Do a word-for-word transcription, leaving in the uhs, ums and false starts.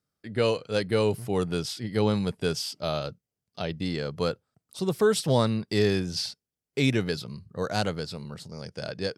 go that go for this, go in with this uh, idea. But so the first one is atavism or atavism or something like that. Yeah,